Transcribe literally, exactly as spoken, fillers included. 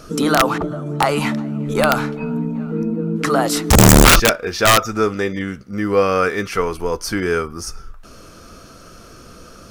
D-Lo, ayy, yeah, clutch. Shout, shout out to them, they new new uh, intro as well too. It was